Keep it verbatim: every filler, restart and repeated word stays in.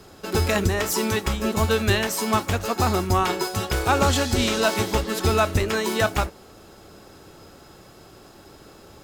De kermesse me dit une grande messe, ou un prêtre par moi. Alors je dis la vie vaut plus que la peine, il n'y a pas